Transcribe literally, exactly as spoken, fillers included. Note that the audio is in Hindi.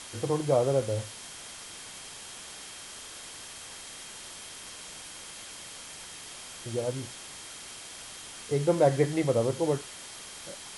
इसका थोड़ी ज़्यादा रहता है। यार एकदम एग्जैक्ट नहीं पता मेरे को, बट